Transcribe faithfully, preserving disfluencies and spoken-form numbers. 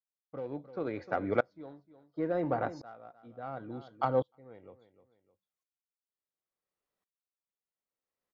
Producto de esta violación, queda embarazada y da a luz a los gemelos.